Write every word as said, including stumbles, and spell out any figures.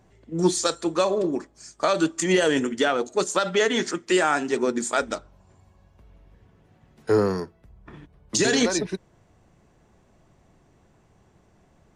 gusa tugahura kandi duti biriya bintu byawe kuko Sabi yari inshuti yanjye Godfather eh yari